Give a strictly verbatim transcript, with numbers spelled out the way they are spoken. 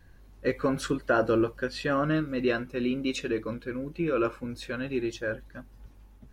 È consultato all'occasione mediante l'indice dei contenuti o la funzione di ricerca.